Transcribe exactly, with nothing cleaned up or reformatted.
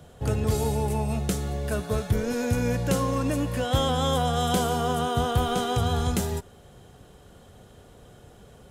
Kanu kabagutaw ng ka